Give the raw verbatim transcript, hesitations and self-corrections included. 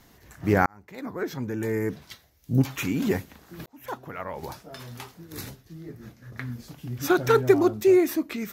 bianche, ma quelle sono delle bottiglie. Cos'è quella roba? Sono tante bottiglie di succhi di